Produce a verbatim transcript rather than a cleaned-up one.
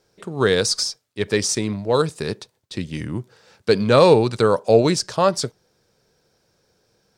risks if they seem worth it to you, but know that there are always consequences.